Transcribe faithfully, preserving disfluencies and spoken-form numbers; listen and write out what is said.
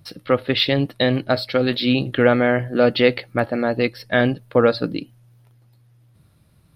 proficient in astrology, grammar, logic, mathematics, and prosody.